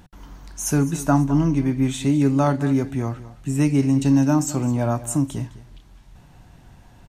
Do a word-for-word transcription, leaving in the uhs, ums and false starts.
Sırbistan bunun gibi bir şeyi yıllardır yapıyor. Bize gelince neden sorun yaratsın ki?